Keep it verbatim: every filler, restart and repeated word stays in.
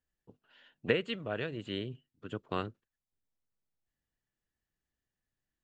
내 집 마련이지, 무조건.